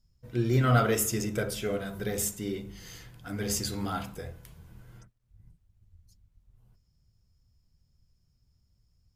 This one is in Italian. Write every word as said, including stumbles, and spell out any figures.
Lì non avresti esitazione, andresti, andresti su Marte.